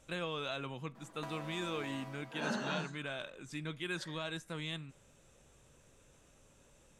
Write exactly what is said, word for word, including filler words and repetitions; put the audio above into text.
Leo, a lo mejor te estás dormido y no quieres jugar. Mira, si no quieres jugar está bien.